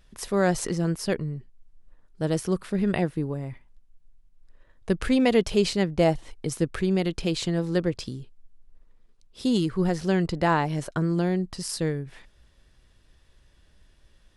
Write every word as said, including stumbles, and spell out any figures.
It's for us is uncertain. Let us look for him everywhere. The premeditation of death is the premeditation of liberty. He who has learned to die has unlearned to serve.